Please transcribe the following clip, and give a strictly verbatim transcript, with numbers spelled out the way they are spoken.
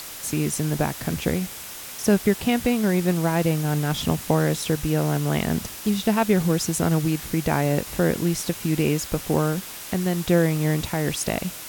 sees in the backcountry. So if you're camping or even riding on national forest or B L M land, you should have your horses on a weed-free diet for at least a few days before and then during your entire stay.